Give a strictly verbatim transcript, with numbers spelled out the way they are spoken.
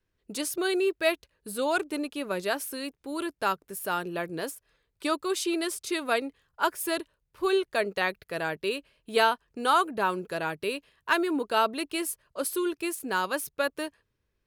جسمٲنی پیٹھ زور دِنہٕ کہِ وجہہ سۭتۍ پوٗرٕ طاقتہٕ سان لڑنس کیوکوشینس چھِ وۄنۍ اکثر فُل کنٹیکٹ کراٹے یا ناک ڈاؤن کراٹے امہِ مقابلہٕ کِس اصوٗل کِس ناوس پتہٕ۔